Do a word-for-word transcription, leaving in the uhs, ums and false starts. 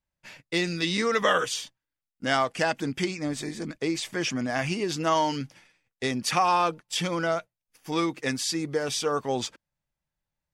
in the universe. Now, Captain Pete, he's an ace fisherman. Now, he is known in tog, tuna, fluke, and sea bass circles